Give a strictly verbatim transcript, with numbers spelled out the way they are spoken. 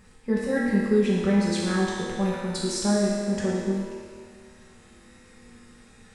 Your third conclusion brings us round to the point whence we started, retorted Lee.